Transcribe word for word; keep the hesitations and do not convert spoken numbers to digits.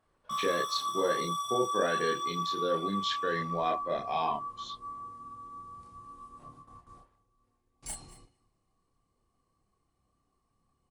jets were incorporated into the windscreen wiper arms.